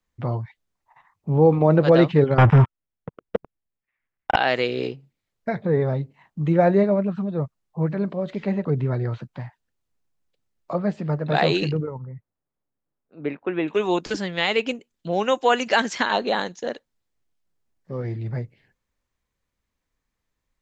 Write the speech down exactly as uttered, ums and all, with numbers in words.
भाव है। वो मोनोपोली बताओ। खेल रहा था। अरे। अरे भाई, दिवालिया का मतलब समझ रहे हो? होटल में पहुंच के कैसे कोई दिवालिया हो सकता है? ऑब्वियस सी बात है, पैसे उसके भाई डूबे होंगे। बिल्कुल बिल्कुल, वो तो समझ में आया, लेकिन मोनोपोली कहाँ से आ गया आंसर? कोई नहीं भाई।